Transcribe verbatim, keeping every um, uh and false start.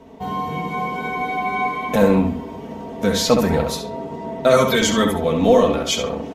And there's something else. I hope there's room for one more on that shuttle.